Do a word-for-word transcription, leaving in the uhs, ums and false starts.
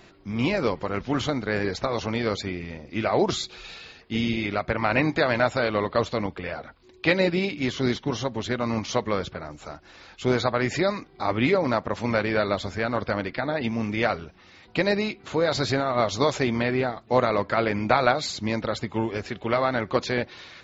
miedo por el pulso entre Estados Unidos y, y la U R S S y la permanente amenaza del holocausto nuclear. Kennedy y su discurso pusieron un soplo de esperanza. Su desaparición abrió una profunda herida en la sociedad norteamericana y mundial. Kennedy fue asesinado a las doce y media hora local en Dallas mientras circulaba en el coche